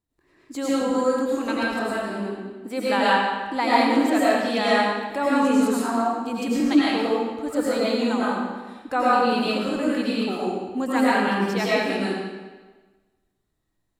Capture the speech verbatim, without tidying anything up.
जोबोद दुखुनांथाव जादोंमोन जेब्ला लाइमोन रोजाबगिरिया गावनि जौसाङाव दिन्थिफुंनायखौ फोजोबनायनि उनाव गावनि देंखो फोरोंगिरिखौ मोजाङै दिन्थियाखैमोन।